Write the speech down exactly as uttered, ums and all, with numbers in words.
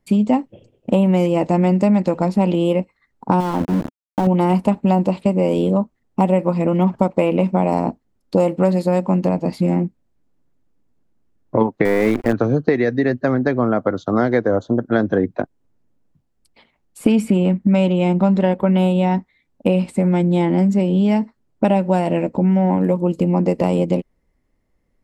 cita e inmediatamente me toca salir a, a una de estas plantas que te digo a recoger unos papeles para todo el proceso de contratación. Ok, entonces te irías directamente con la persona que te va a hacer la entrevista. Sí, sí, me iría a encontrar con ella este mañana enseguida para cuadrar como los últimos detalles del